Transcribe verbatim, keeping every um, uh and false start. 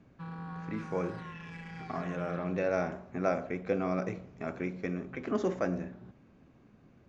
Free fall. Ah, ya lah, around there lah. Ya lah, Kraken all lah. Eh, ya, Kraken. Kraken also fun je.